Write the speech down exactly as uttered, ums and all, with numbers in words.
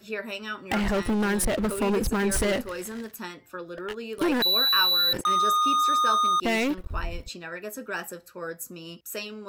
here, hang out in your a healthy mindset, a performance mindset. Toys in the tent for literally like yeah. four hours and just keeps herself engaged okay. and quiet. She never gets aggressive towards me. Same